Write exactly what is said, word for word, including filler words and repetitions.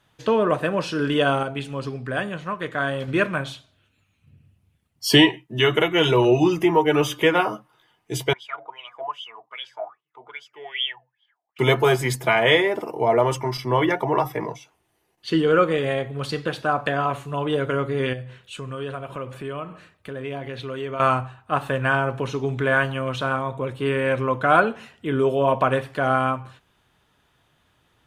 Esto lo hacemos el día mismo de su cumpleaños, ¿no? Que cae en viernes. Sí, yo creo que lo último que nos queda es pensar cómo lo hacemos sorpresa. ¿Tú crees que tú le puedes distraer o hablamos con su novia? ¿Cómo lo hacemos? Sí, yo creo que como siempre está pegada a su novia, yo creo que su novia es la mejor opción, que le diga que se lo lleva a cenar por su cumpleaños a cualquier local y luego aparezca